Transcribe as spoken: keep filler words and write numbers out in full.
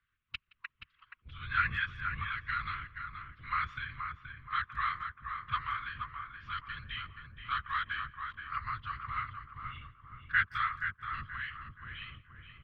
Sunyanye Sunyanye Ghana Ghana Kumasi Kumasi Accra Accra Tamale Tamale Sependi Takrade Amajongo Keta Keta Nkwe Nkwe